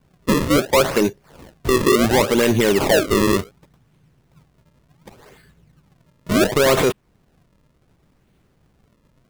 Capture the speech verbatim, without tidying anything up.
The question is jumping in here this afternoon. The process